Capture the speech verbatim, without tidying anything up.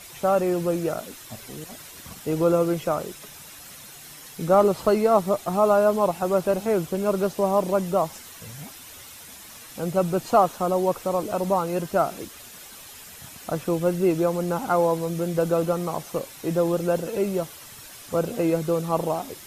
شاري وبياع يقول ابن شايب. قال الصياف هلا يا مرحبا ترحيب تنرقص وها الرقاص انت بتساسها لو اكثر العربان يرتاعي. اشوف الذيب يوم انه حوى من بندق القناص يدور للرعيه والرعيه دونها الراعي.